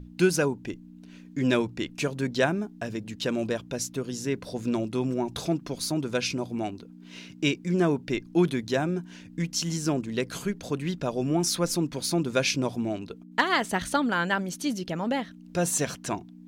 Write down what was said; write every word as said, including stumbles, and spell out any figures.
deux A O P. Une A O P cœur de gamme, avec du camembert pasteurisé provenant d'au moins trente pour cent de vaches normandes. Et une A O P haut de gamme, utilisant du lait cru produit par au moins soixante pour cent de vaches normandes. Ah, ça ressemble à un armistice du camembert. Pas certain.